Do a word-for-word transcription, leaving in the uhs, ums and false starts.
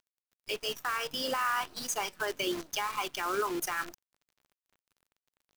你哋快啲啦！姨仔佢哋而家喺九龍站。